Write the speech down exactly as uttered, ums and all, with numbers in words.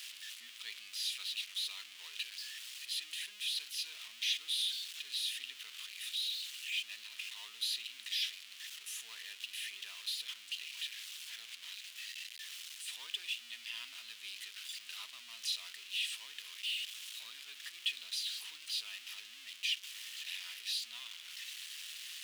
Übrigens, was ich noch sagen wollte, es sind fünf Sätze am Schluss des Philipperbriefes. Schnell hat Paulus sie hingeschrieben, bevor er die Feder aus der Hand legte. Hört mal. Freut euch in dem Herrn alle Wege, und abermals sage ich, freut euch. Eure Güte lasst kund sein allen Menschen. Der Herr ist nahe.